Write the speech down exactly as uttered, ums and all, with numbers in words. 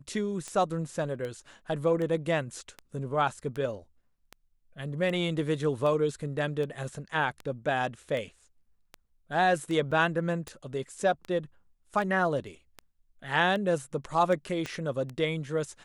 two Southern senators had voted against the Nebraska bill, and many individual voters condemned it as an act of bad faith, as the abandonment of the accepted finality, and as the provocation of a dangerous